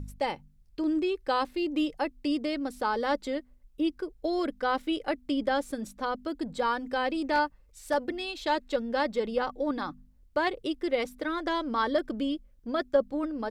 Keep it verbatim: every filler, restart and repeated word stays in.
आस्तै तुं'दी काफी दी हट्टी दे मसाला च इक होर काफी हट्टी दा संस्थापक जानकारी दा सभनें शा चंगा जरिया होना, पर इक रेस्तरां दा मालक बी म्हत्तवपूर्ण